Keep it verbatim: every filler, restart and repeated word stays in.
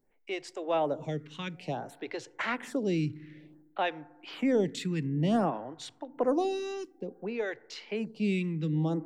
It's the Wild at Heart podcast, because actually I'm here to announce that we are taking the month